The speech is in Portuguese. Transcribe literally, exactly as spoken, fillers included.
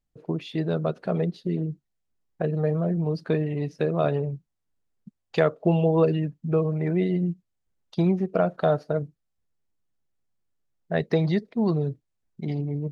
curtida é basicamente as mesmas músicas de, sei lá, que acumula de dois mil e quinze pra cá, sabe? Aí tem de tudo. E